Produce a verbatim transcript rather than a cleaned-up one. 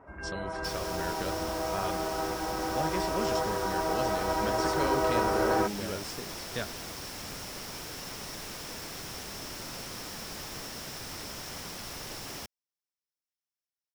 some of South America. Um, well, I guess it was just North America, wasn't it? It was Mexico, Canada, and the United States. Yeah.